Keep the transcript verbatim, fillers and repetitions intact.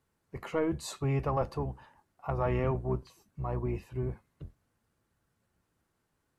The crowd swayed a little as I elbowed my way through.